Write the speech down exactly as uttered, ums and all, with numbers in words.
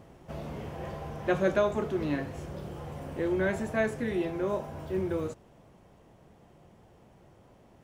La falta de oportunidades. Eh, una vez estaba escribiendo en dos